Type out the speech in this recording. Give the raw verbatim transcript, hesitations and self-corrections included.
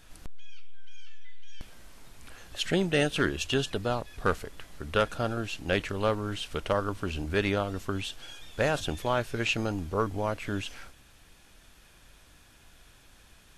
Stream Dancer is just about perfect for duck hunters, nature lovers, photographers and videographers, bass and fly fishermen, bird watchers,